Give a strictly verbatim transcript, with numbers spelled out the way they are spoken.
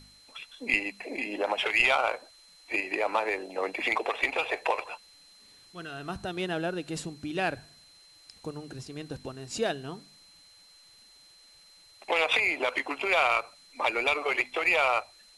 y, y la mayoría, te diría más del noventa y cinco por ciento, se exporta. Bueno, además también hablar de que es un pilar con un crecimiento exponencial, ¿no? Bueno, sí, la apicultura a lo largo de la historia